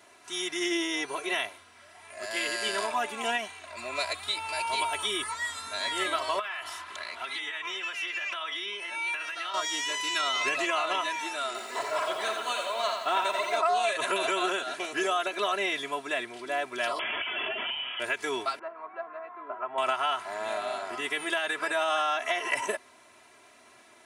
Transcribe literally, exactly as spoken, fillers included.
Ti di bawah ini. Okey, jadi nama apa junior ni? Muhammad Akif. Muhammad Akif. Ni Mak Bawas. Okey, yang ni masih tak tahu lagi. Tak tanya. Okey, Jantina. Jantina lah. Jantina. Pegang perut, Mak. Pegang pegang perut. Bila nak keluar ni? lima bulan, lima bulan, bulan. Bulan satu. empat belas, lima belas bulan satu. Tak lama dah ha. Jadi kami lah daripada